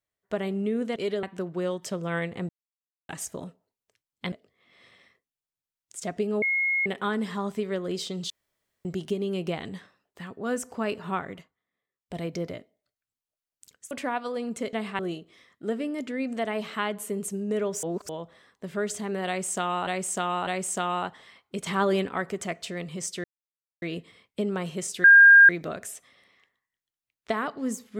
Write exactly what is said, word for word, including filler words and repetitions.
but I knew that it lacked the will to learn and be successful. And stepping away from an unhealthy relationship and beginning again, that was quite hard, but I did it. So traveling to Italy, living a dream that I had since middle school, the first time that I saw, I saw, I saw Italian architecture and history in my history books. That was